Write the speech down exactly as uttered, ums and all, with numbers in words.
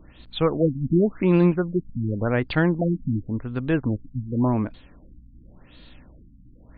so it was with no feelings of despair that I turned my attention to the business of the moment.